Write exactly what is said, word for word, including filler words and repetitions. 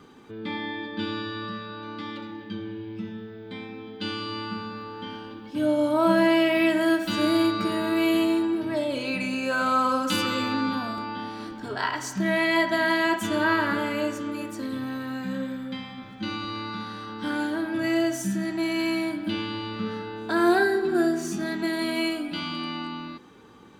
You're the flickering radio signal, the last thread that ties me to her. I'm listening, I'm listening.